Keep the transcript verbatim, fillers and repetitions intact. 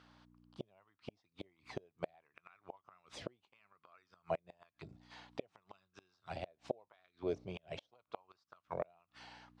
you know, every piece of gear you could mattered. And I'd walk around with three camera buddies on my neck and different lenses. And I had four bags with me, and I schlepped all this stuff around.